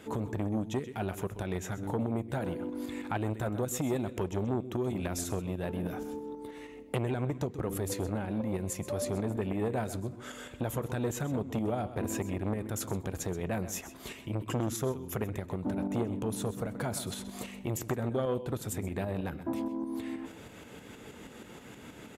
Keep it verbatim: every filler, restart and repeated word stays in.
contribuye a la fortaleza comunitaria, alentando así el apoyo mutuo y la solidaridad. En el ámbito profesional y en situaciones de liderazgo, la fortaleza motiva a perseguir metas con perseverancia, incluso frente a contratiempos o fracasos, inspirando a otros a seguir adelante.